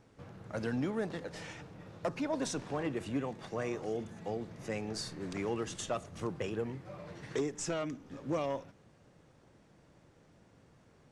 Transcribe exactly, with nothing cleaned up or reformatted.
Are there new renditions? Are people disappointed if you don't play old old things, the older stuff verbatim? It's, um, well...